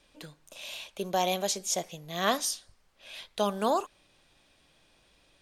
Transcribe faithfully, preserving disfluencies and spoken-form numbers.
την παρέμβαση της Αθηνάς, τον όρκο